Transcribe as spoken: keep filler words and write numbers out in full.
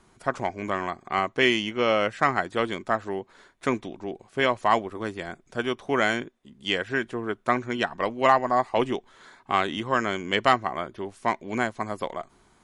他闯红灯了啊，被一个上海交警大叔正堵住，非要罚五十块钱，他就突然也是就是当成哑巴了，乌拉乌拉好久啊，一会儿呢没办法了，就放无奈放他走了。